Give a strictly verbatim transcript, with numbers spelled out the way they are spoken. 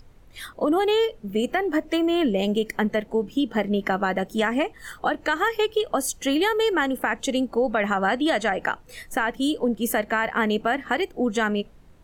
उन्होंने वेतन भत्ते में लैंगिक अंतर को भी भरने का वादा किया है और कहा है कि ऑस्ट्रेलिया में मैन्युफैक्चरिंग को बढ़ावा दिया जाएगा। साथ ही उनकी सरकार आने पर हरित ऊर्जा में